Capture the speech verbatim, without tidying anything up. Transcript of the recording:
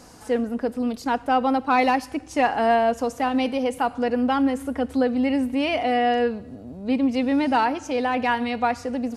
Arkadaşlarımızın katılımı için, hatta bana paylaştıkça e, sosyal medya hesaplarından nasıl katılabiliriz diye e, benim cebime dahi şeyler gelmeye başladı. Biz